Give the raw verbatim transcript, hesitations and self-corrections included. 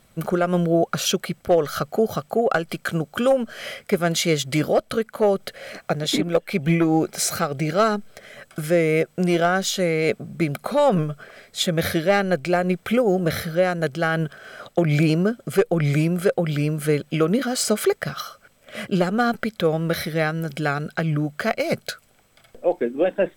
הם כולם אמרו, השוק ייפול, חכו, חכו, אל תקנו כלום, כיוון שיש דירות ריקות, אנשים לא קיבלו שכר דירה, ונראה שבמקום שמחירי הנדל"ן ייפלו, מחירי הנדל"ן עולים ועולים ועולים, ולא נראה סוף לכך. למה פתאום מחירי הנדל"ן עלו כעת? אוקיי, אז בואי נכנס